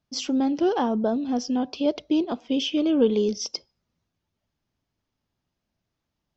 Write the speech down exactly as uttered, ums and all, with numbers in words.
The instrumental album has not yet been officially released.